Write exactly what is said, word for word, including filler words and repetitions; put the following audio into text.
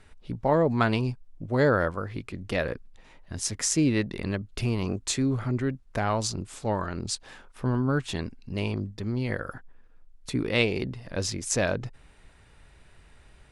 He borrowed money wherever he could get it, and succeeded in obtaining two hundred thousand florins from a merchant named Demire, to aid, as he said,